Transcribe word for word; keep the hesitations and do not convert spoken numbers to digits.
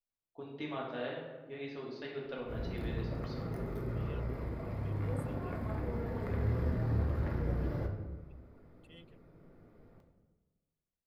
कुंती माता है। यही सो- सही उत्तर होना चाहिए मेरे हिसाब से। भैया बिल्कुल सही जवाब है। ठीक है।